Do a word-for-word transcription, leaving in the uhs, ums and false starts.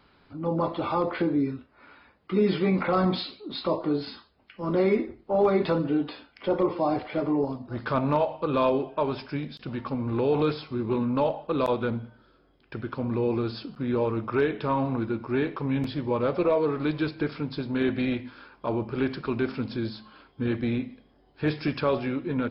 no matter how trivial, please ring Crime Stoppers on oh eight hundred, five five five, one one one. We cannot allow our streets to become lawless. We will not allow them to become lawless. We are a great town with a great community. Whatever our religious differences may be, our political differences may be, history tells you in a